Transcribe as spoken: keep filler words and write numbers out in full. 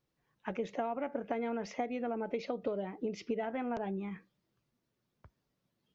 Aquesta obra pertany a una sèrie de la mateixa autora, inspirada en l'aranya.